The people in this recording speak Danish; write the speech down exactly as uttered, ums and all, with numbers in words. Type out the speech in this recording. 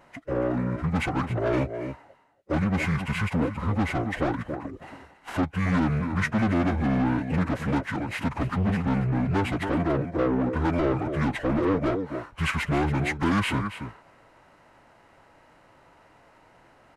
og hygger sig rigtig meget. Og lige præcis det sidste ord, hygger sig, tror jeg ikke var jo. Fordi øh, vi spillede noget, der hedder League of Legends, det er et computerspil med masser af trolddom, og det handler om, at de her troldorker, de skal smadre hinandens base.